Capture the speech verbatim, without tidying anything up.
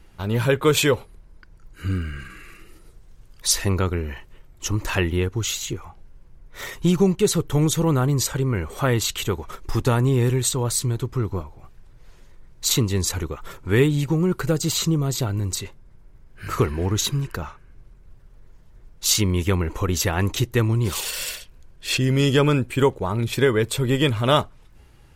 아니할 것이오. 음, 생각을 좀 달리 해보시지요. 이공께서 동서로 나뉜 살림을 화해시키려고 부단히 애를 써왔음에도 불구하고 신진사류가 왜 이공을 그다지 신임하지 않는지 그걸 모르십니까? 심의겸을 버리지 않기 때문이요. 심의겸은 비록 왕실의 외척이긴 하나